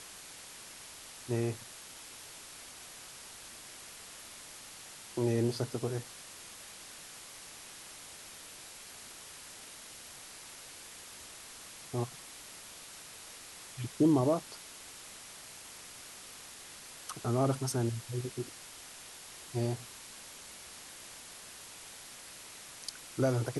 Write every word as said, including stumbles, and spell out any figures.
ايه؟ ايه نفسك تاكل ايه؟ اه. الاتنين مع بعض. انا اعرف مثلا. ايه؟ لا ده انت